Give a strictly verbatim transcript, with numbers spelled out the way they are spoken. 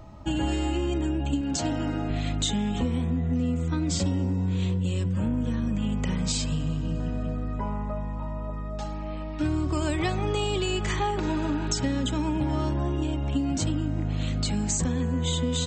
能平静，只愿你放心，也不要你担心。如果让你离开我，假装我也平静，就算是